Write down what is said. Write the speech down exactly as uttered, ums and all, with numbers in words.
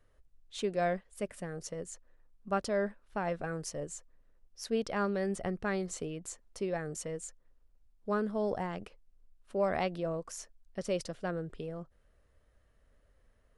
Sugar, six ounces. Butter, five ounces. Sweet almonds and pine seeds, two ounces. One whole egg. Four egg yolks. A taste of lemon peel.